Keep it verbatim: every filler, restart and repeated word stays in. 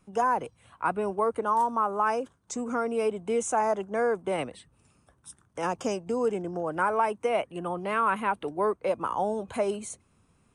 got it. I've been working all my life, two herniated disc sciatic nerve damage. And I can't do it anymore. Not like that. You know, now I have to work at my own pace.